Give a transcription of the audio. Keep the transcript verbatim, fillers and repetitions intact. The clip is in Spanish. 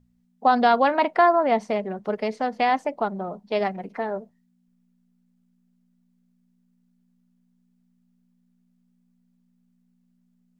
Cuando hago el mercado de hacerlo, porque eso se hace cuando llega al mercado.